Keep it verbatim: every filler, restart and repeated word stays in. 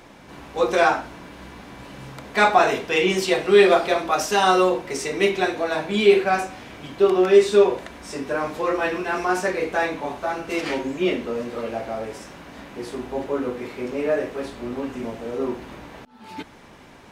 otra capa de experiencias nuevas que han pasado, que se mezclan con las viejas, y todo eso se transforma en una masa que está en constante movimiento dentro de la cabeza. Es un poco lo que genera después un último producto.